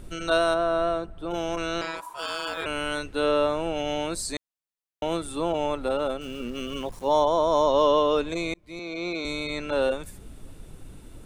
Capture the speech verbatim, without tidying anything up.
جنات الفردوس نزلا خالدين